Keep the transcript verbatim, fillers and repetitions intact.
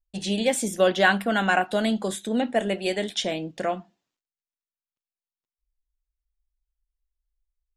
Alla vigilia si svolge anche una maratona in costume per le vie del centro.